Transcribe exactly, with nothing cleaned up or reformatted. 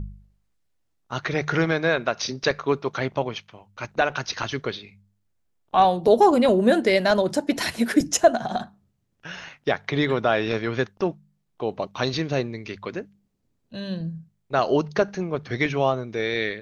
아, 그래. 그러면은 나 진짜 그것도 가입하고 싶어. 가, 나랑 같이 가줄 거지. 아, 너가 그냥 오면 돼. 난 어차피 다니고 있잖아. 야, 그리고 나 이제 요새 또, 그 막 관심사 있는 게 있거든? 음, 나 옷 같은 거 되게 좋아하는데,